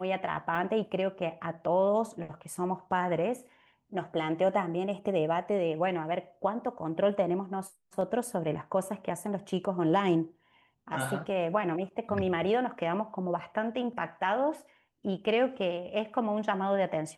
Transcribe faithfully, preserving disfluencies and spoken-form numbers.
muy atrapante y creo que a todos los que somos padres nos planteó también este debate de, bueno, a ver, ¿cuánto control tenemos nosotros sobre las cosas que hacen los chicos online? Así Ajá. que, bueno, viste, con mi marido nos quedamos como bastante impactados y creo que es como un llamado de atención